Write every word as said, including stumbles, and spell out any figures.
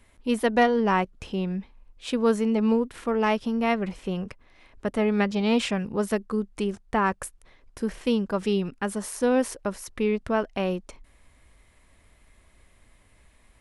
Isabel liked him. She was in the mood for liking everything, but her imagination was a good deal taxed to think of him as a source of spiritual aid.